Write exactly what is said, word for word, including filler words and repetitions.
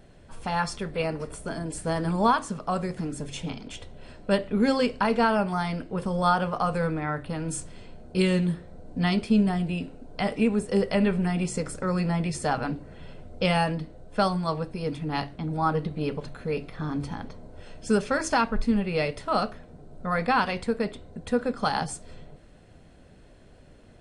faster bandwidth since then, and lots of other things have changed. But really, I got online with a lot of other Americans in nineteen ninety, it was the end of ninety-six, early ninety-seven, and fell in love with the internet and wanted to be able to create content. So the first opportunity I took, or I got, I took a, took a class